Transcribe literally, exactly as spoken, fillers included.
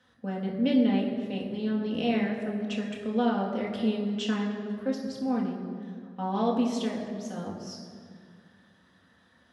when at midnight, faintly on the air from the church below, there came the chiming of Christmas morning, all bestirred themselves.